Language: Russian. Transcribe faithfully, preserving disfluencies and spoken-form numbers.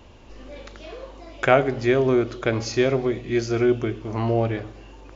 как делают консервы из рыбы в море